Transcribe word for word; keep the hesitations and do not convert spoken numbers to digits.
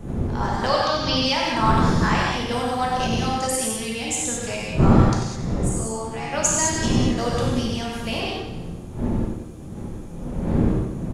Uh, low to medium, not high. You don't want any of these ingredients to get burnt. So roast them in low to medium flame.